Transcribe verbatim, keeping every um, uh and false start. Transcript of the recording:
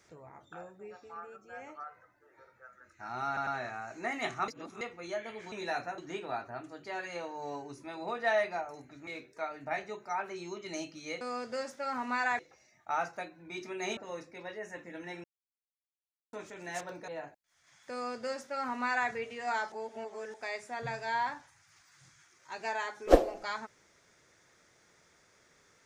तो आप लोग भी पी लीजिए। हाँ यार, नहीं नहीं हम उसमें भैया देखो वो मिला था, ठीक बात है, हम सोचे अरे वो उसमें वो हो जाएगा, भाई जो कार्ड यूज नहीं किए तो दोस्तों हमारा आज तक बीच में नहीं, तो इसके वजह से फिर हमने नया बन गया। तो दोस्तों हमारा वीडियो आप लोगों को कैसा लगा, अगर आप लोगों का